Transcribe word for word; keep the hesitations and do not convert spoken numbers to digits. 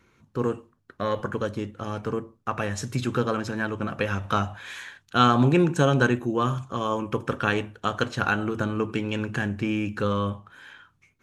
turut eh, berduka cita, eh, turut apa ya sedih juga kalau misalnya lu kena P H K. Eh, mungkin saran dari gua eh, untuk terkait eh, kerjaan lu dan lu pingin ganti ke